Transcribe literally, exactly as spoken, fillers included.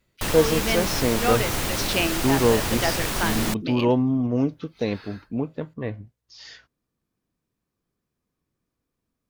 trezentos e sessenta. Durou, durou muito tempo, muito tempo mesmo.